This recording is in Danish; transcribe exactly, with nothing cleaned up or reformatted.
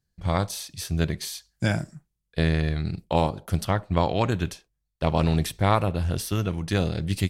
parts i Synthetix. Ja. Øhm, og kontrakten var audited. Der var nogle eksperter, der havde siddet og vurderet, at vi kan